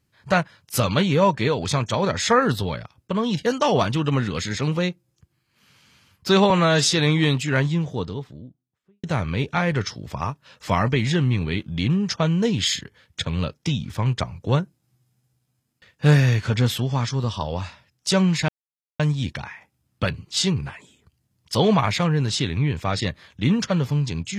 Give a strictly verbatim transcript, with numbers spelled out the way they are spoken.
但怎么也要给偶像找点事儿做呀，不能一天到晚就这么惹是生非。最后呢，谢灵运居然因祸得福，非但没挨着处罚，反而被任命为临川内史，成了地方长官。哎，可这俗话说得好啊，江山易改，本性难移。走马上任的谢灵运发现临川的风景居